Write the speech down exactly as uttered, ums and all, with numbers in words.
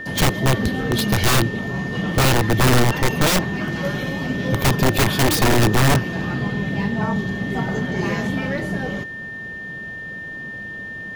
شطلت مستحيل غير بدون ما اتوقع، وكنت يمكن خمسة عيادات.